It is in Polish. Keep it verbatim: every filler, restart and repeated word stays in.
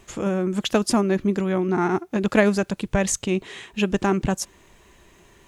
wykształconych migrują na, do krajów Zatoki Perskiej, żeby tam pracować.